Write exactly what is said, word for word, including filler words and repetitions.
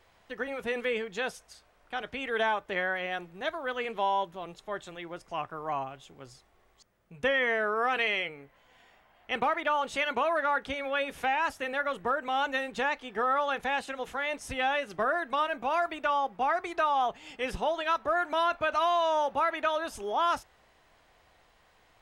Agreeing with Envy, who just kind of petered out there and never really involved, unfortunately, was Clocker Raj, who was there running. And Barbie Doll and Shannon Beauregard came away fast, and there goes Birdmont and Jackie Girl and Fashionable Francia. It's Birdmont and Barbie Doll. Barbie Doll is holding up Birdmont, but oh, Barbie Doll just lost